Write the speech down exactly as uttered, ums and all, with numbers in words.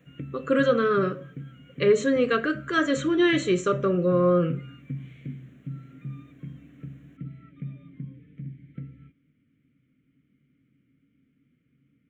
막 그러잖아. 애순이가 끝까지 소녀일 수 있었던 건